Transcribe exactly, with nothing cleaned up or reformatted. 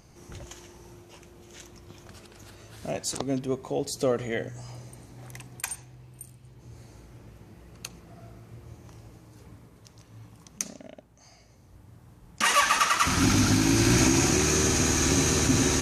Alright, so we're going to do a cold start here.